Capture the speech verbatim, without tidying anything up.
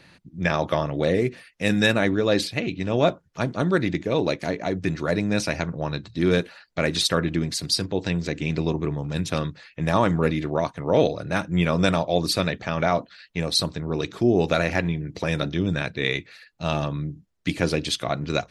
now gone away. And then I realized, hey, you know what? I'm I'm ready to go. Like I, I've been dreading this. I haven't wanted to do it, but I just started doing some simple things. I gained a little bit of momentum, and now I'm ready to rock and roll. And that, you know, and then all of a sudden I pound out, you know, something really cool that I hadn't even planned on doing that day. Um, because I just got into that